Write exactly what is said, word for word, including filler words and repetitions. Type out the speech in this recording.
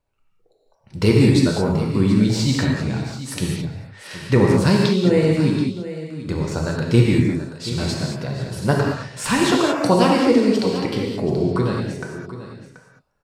デビューした頃に初々しい感じが好きになる。でもさ、最近の エーブイ でもさ、なんかデビューしましたみたいなやつ、なんか最初からこなれてる人って結構多くないですか？